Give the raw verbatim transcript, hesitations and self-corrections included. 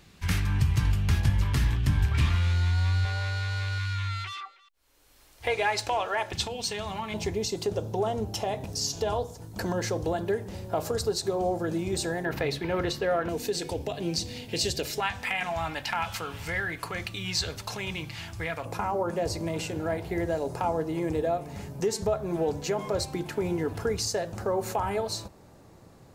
Hey guys, Paul at Rapids Wholesale. I want to introduce you to the Blendtec Stealth commercial blender. Uh, first, let's go over the user interface. We notice there are no physical buttons. It's just a flat panel on the top for very quick ease of cleaning. We have a power designation right here that'll power the unit up. This button will jump us between your preset profiles.